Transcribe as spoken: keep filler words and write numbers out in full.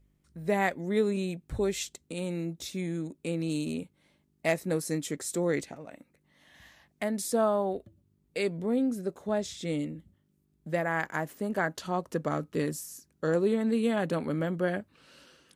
that really pushed into any ethnocentric storytelling. And so it brings the question that I, I think I talked about this earlier in the year. I don't remember.